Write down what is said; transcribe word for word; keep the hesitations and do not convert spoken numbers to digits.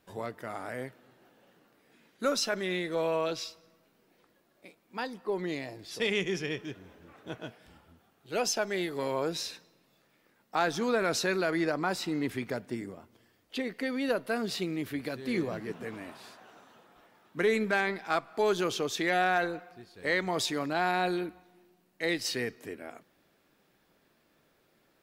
acá, ¿eh? Los amigos. Eh, mal comienzo. Sí, sí, sí. Los amigos ayudan a hacer la vida más significativa. Che, qué vida tan significativa sí. que tenés. Brindan apoyo social, sí, sí. emocional, etcétera.